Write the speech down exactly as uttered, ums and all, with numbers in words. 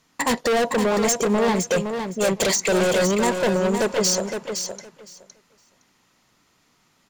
actúa como un estimulante, mientras que la heroína como un depresor.